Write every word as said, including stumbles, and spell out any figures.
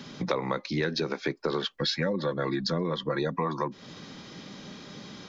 Del maquillatge d'efectes especials analitzant les variables del